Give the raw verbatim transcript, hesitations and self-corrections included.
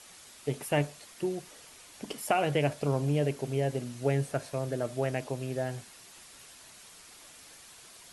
Exacto. ¿Tú, tú qué sabes de gastronomía, de comida, del buen sazón, de la buena comida?